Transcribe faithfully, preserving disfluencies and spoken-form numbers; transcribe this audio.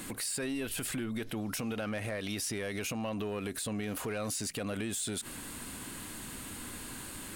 och säger ett förfluget ord som det där med helgseger som man då liksom i en forensisk analys